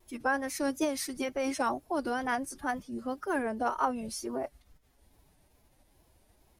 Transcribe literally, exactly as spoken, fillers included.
举办的射箭世界杯上获得男子团体和个人的奥运席位。